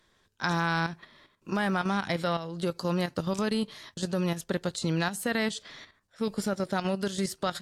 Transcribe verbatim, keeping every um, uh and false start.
A moja mama, aj veľa ľudí okolo mňa to hovorí, že do mňa s prepáčením nasereš, chvíľku sa to tam udrží, splach,